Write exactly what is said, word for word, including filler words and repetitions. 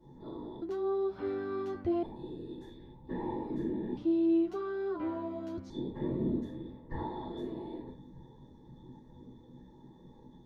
の果てに日は落ちる